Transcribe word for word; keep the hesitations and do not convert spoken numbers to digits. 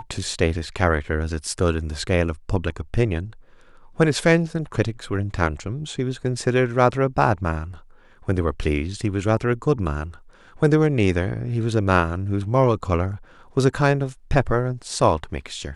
to state his character as it stood in the scale of public opinion. When his friends and critics were in tantrums, he was considered rather a bad man. When they were pleased, he was rather a good man. When they were neither, he was a man whose moral colour was a kind of pepper and salt mixture.